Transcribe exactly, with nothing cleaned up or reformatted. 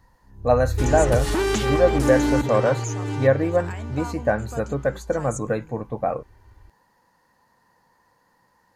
La desfilada dura diverses hores i arriben visitants de tota Extremadura i Portugal.